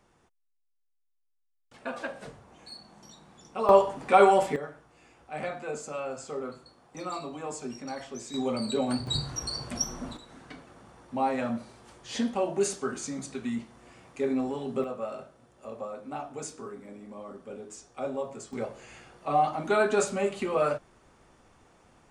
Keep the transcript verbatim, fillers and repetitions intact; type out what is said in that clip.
Hello, Guy Wolf here. I have this uh, sort of in on the wheel so you can actually see what I'm doing. My um, Shinpo whisper seems to be getting a little bit of a, of a not whispering anymore, but it's I love this wheel. Uh, I'm going to just make you a